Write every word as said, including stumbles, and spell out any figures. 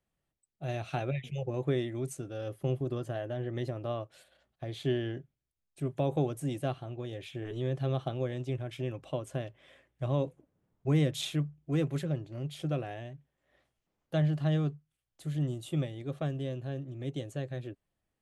哎，海外生活会如此的丰富多彩，但是没想到还是，就包括我自己在韩国也是，因为他们韩国人经常吃那种泡菜，然后我也吃，我也不是很能吃得来，但是他又就是你去每一个饭店，他你没点菜开始。